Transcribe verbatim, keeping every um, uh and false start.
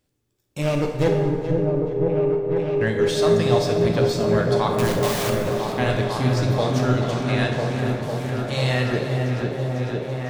And then there's something else I picked up somewhere talking about kind of the cutesy culture in Japan. And